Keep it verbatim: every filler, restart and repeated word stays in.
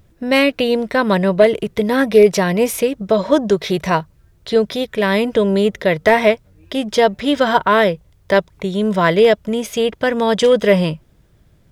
मैं टीम का मनोबल इतना गिर जाने से बहुत दुखी था क्योंकि क्लाइंट उम्मीद करता है कि जब भी वह आए तब टीम वाले अपनी सीट पर मौजूद रहें।